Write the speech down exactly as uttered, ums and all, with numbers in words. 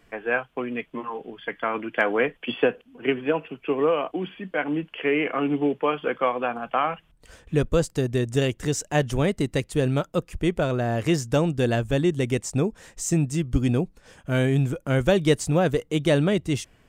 réserve, pas uniquement au secteur d'Outaouais. Puis cette révision de structure-là a aussi permis de créer un nouveau poste de coordonnateur. Le poste de directrice adjointe est actuellement occupé par la résidente de la vallée de la Gatineau, Cindy Bruno. Un, une, un Val-Gatinois avait également été